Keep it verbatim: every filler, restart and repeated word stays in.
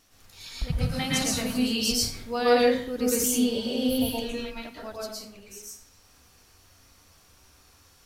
Recognized refugees were to receive any settlement opportunities.